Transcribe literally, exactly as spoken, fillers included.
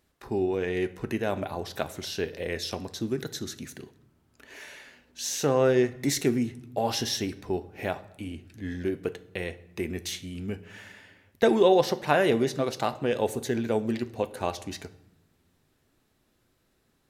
på, øh, på det der med afskaffelse af sommertid-vintertidsskiftet. Så øh, det skal vi også se på her i løbet af denne time. Derudover så plejer jeg vist nok at starte med at fortælle lidt om, hvilken podcast vi skal